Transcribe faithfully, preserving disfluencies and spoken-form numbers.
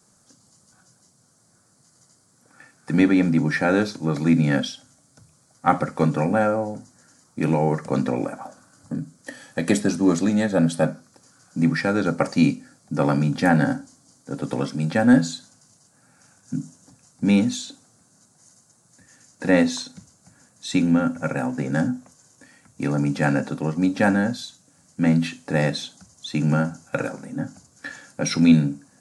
També veiem dibuixades les línies Upper Control Level i Lower Control Level. Aquestes dues línies han estat dibuixades a partir de la mitjana de totes les mitjanes més tres sigma arrel d'N i la mitjana de totes les mitjanes menys tres sigma arrel d'N. Assumint